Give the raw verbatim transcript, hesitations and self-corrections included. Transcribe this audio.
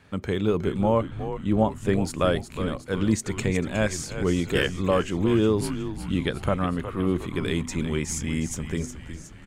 and pay a little bit more. You want things like, you know, at least a K and S where you get larger wheels, you get the panoramic roof, you get the eighteen way seats and things.